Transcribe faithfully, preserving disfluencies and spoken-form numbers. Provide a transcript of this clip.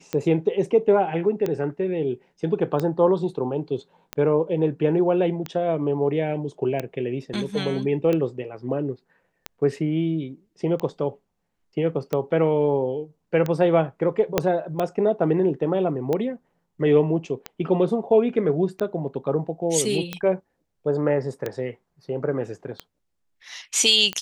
se siente, es que te va algo interesante del, siento que pasa en todos los instrumentos, pero en el piano igual hay mucha memoria muscular que le dicen, ¿no? Como el Ujú. movimiento de los de las manos. Pues sí, sí me costó, sí me costó, pero, pero pues ahí va. Creo que, o sea, más que nada también en el tema de la memoria me ayudó mucho. Y como es un hobby que me gusta, como tocar un poco de Sí. música, pues me desestresé, siempre me desestreso. Sí,